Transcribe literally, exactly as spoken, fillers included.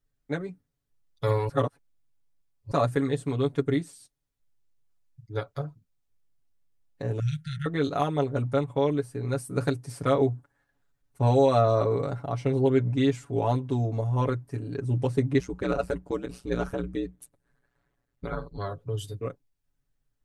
أجنبي. اه. تعرف تعرف فيلم اسمه دونت بريس؟ لا. اللي هو بتاع الراجل الأعمى الغلبان خالص، الناس دخلت تسرقه، فهو عشان ضابط جيش وعنده مهارة ال- ضباط الجيش وكده، قتل كل اللي دخل البيت. لا ما اعرفوش ده.